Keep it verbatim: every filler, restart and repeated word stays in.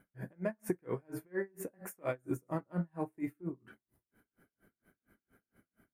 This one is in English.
Mexico has various excises on unhealthy food.